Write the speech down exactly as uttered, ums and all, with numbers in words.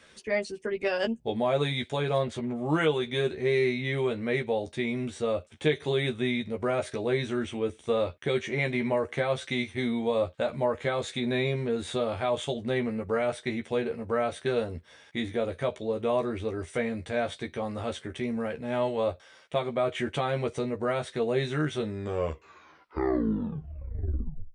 experience is pretty good. Well, Miley, you played on some really good A A U and Mayball teams, uh, particularly the Nebraska Lasers with uh, Coach Andy Markowski, who uh, that Markowski name is a household name in Nebraska. He played at Nebraska, and he's got a couple of daughters that are fantastic on the Husker team right now. Uh, talk about your time with the Nebraska Lasers and uh, how